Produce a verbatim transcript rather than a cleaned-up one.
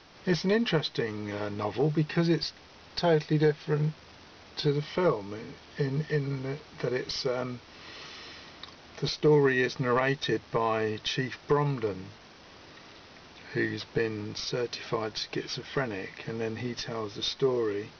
It's an interesting uh, novel because it's totally different to the film in in the, that it's um, the story is narrated by Chief Bromden, who's been certified schizophrenic, and then he tells the story